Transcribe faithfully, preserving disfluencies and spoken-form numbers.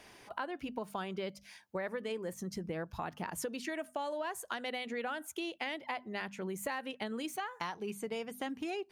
Other people find it wherever they listen to their podcast. So be sure to follow us. I'm at Andrea Donsky and at Naturally Savvy. And Lisa? At Lisa Davis, M P H.